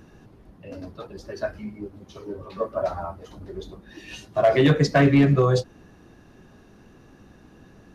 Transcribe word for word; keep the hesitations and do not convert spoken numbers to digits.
Eh, entonces estáis aquí muchos de vosotros para descubrir esto. Para aquellos que estáis viendo esto,